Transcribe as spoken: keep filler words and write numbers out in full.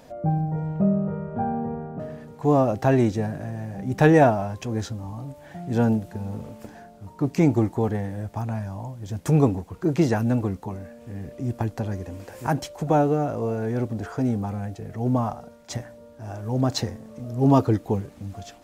그와 달리 이제 이탈리아 쪽에서는 이런 그 꺾인 글꼴에 반하여 이제 둥근 글꼴, 꺾이지 않는 글꼴이 발달하게 됩니다. 안티쿠바가 어, 여러분들 흔히 말하는 이제 로마체, 로마체, 로마 글꼴인 거죠.